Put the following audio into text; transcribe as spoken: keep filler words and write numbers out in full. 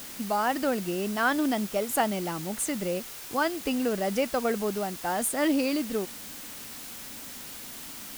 ವಾರದೊಳ್ಗೆ ನಾನು ನನ್ ಕೆಲ್ಸನೆಲ್ಲ ಮುಗ್ಸಿದ್ರೆ ಒಂದ್ ತಿಂಗ್ಳು ರಜೆ ತಗೊಳ್ಬೋದು ಅಂತ ಸರ್ ಹೇಳಿದ್ರು.